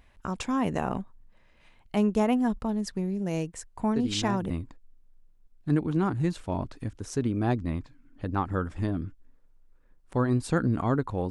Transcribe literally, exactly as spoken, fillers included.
I'll try, though. And getting up on his weary legs, Corny city shouted. Magnate. And it was not his fault if the city magnate had not heard of him. For in certain articles